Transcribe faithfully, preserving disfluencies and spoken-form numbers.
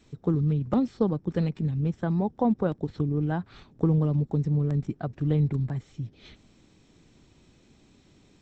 ekolo mei banso bakutanaki na mesa moko mpo ya kosolola kolongola mokonzi molandi Abdoulaye Ndombasi.